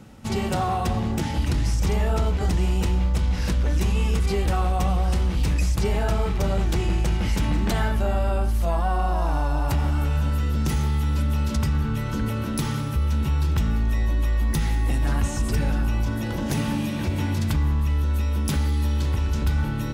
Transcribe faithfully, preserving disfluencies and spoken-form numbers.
Did all, you still believe, believed it all, you still believe, you never fall. And I still